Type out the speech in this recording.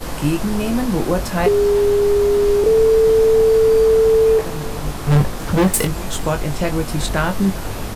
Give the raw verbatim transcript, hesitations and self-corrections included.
Gegennehmen, beurteilen. Sport Integrity starten.